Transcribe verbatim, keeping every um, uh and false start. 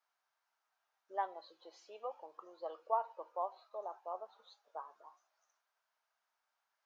L'anno successivo concluse al quarto posto la prova su strada.